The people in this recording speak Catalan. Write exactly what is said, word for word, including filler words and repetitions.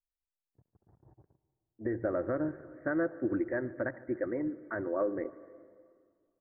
Des d'aleshores s'ha anat publicant pràcticament anualment.